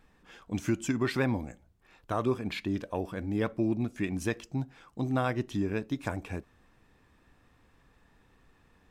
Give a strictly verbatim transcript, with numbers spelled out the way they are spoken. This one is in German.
und führt zu Überschwemmungen. Dadurch entsteht auch ein Nährboden für Insekten und Nagetiere, die Krankheiten